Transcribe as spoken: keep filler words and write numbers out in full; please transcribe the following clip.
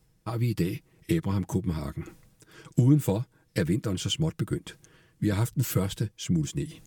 Har vi i dag Abraham Kopenhagen. Udenfor er vinteren så småt begyndt. Vi har haft den første smule sne.